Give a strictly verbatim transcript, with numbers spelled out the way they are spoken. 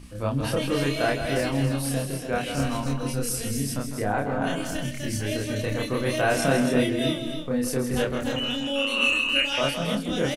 Vamos aproveitar que é um dos centros gastronômicos assim, Santiago, né? Incrível, a gente tem que aproveitar essa ida aí, conhecer o que dá pra fazer.